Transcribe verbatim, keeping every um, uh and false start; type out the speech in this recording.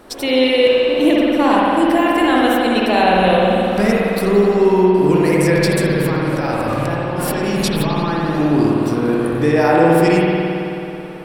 E educat, în carte n-am văzut nimic rău. Pentru un exercițiu de vanitate, de a oferi ceva mai mult, de a le oferi